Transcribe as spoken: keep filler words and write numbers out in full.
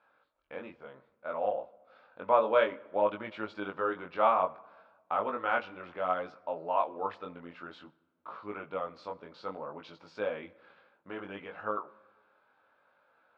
anything at all. And by the way, while Demetrius did a very good job, I would imagine there's guys a lot worse than Demetrius who could have done something similar, which is to say, maybe they get hurt